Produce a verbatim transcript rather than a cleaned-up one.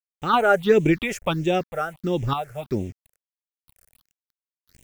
આ રાજ્ય બ્રિટિશ પંજાબ પ્રાંતનો ભાગ હતું.